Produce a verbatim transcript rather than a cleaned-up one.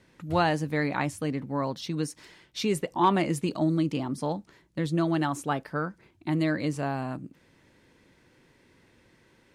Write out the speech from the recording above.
was a very isolated world. She was, she is the, Amma is the only damsel. There's no one else like her. And there is a,